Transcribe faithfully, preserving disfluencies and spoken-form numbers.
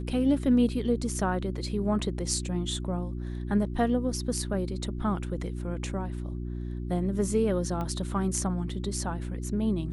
Caliph immediately decided that he wanted this strange scroll, and the peddler was persuaded to part with it for a trifle. Then the vizier was asked to find someone to decipher its meaning.